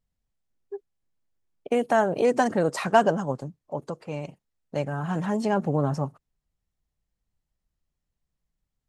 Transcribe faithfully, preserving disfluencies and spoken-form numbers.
일단, 일단 그래도 자각은 하거든. 어떻게 내가 한 한 시간 보고 나서